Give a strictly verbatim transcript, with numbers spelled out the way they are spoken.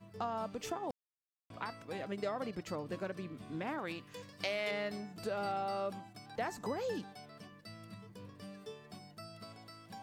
uh, betrothed. I, I mean, they're already betrothed. They're going to be married, and uh, that's great.